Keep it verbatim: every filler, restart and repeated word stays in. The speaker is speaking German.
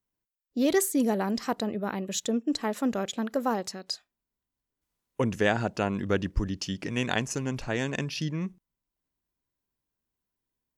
Jedes Siegerland hat dann über einen bestimmten Teil von Deutschland gewaltet. Und wer hat dann über die Politik in den einzelnen Teilen entschieden?